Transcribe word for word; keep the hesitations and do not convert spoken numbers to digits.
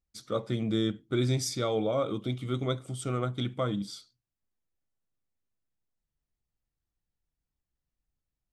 para atender presencial lá, eu tenho que ver como é que funciona naquele país.